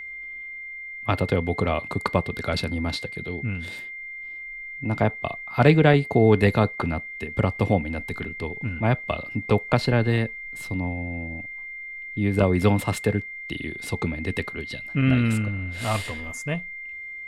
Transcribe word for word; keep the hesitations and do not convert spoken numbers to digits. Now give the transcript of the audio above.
まあ、例えば僕らクックパッドって会社にいましたけど、うん、なんかやっぱあれぐらいこうでかくなってプラットフォームになってくると、うん、まあ、やっぱどっかしらでそのユーザーを依存させてるっていう側面出てくるじゃないですか。うん、あると思いますね。